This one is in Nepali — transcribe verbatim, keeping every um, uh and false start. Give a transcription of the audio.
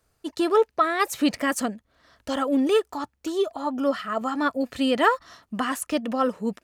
यी केवल पाँच फिटका छन् तर उनले कति अग्लो हावामा उफ्रिएर बास्केटबल हुप